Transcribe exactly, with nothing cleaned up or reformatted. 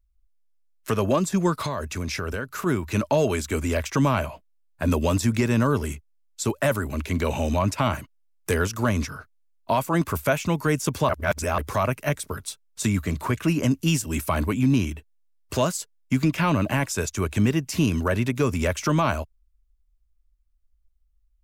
For the ones who work hard to ensure their crew can always go the extra mile, and the ones who get in early so everyone can go home on time, there's Grainger, offering professional-grade supply product experts so you can quickly and easily find what you need. Plus, you can count on access to a committed team ready to go the extra mile